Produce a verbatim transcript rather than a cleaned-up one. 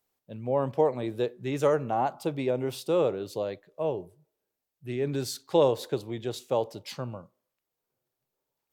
And more importantly, that these are not to be understood as like, oh, the end is close because we just felt a tremor.